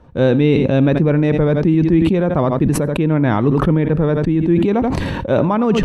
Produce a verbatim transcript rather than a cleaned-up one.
මේ මැතිවරණය පැවැත්විය යුතුයි කියලා, තවත් පිරිසක් කියනවා නෑ අලුත් ක්‍රමයට පැවැත්විය යුතුයි කියලා. මනෝජ්